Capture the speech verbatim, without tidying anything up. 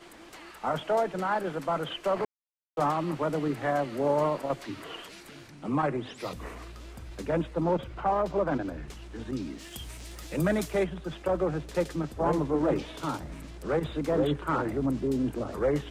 Our story tonight is about a struggle on whether we have war or peace. A mighty struggle against the most powerful of enemies, disease. In many cases, the struggle has taken the form of a race, time. A race against race time, human beings' life. A race